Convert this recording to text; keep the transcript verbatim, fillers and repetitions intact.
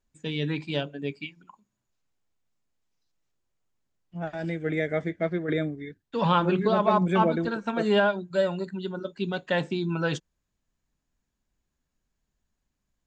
सही है, देखिए आपने देखी है बिल्कुल। हाँ नहीं, बढ़िया, काफी काफी बढ़िया मूवी है। तो हाँ और भी बिल्कुल, अब मतलब आप मुझे आप एक तरह बॉलीवुड से समझ का। गया- गए होंगे कि मुझे मतलब कि मैं कैसी मतलब